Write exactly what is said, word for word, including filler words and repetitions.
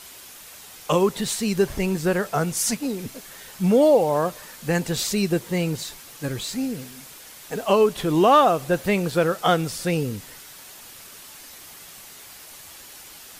Oh, to see the things that are unseen more than to see the things that are seen. And oh, to love the things that are unseen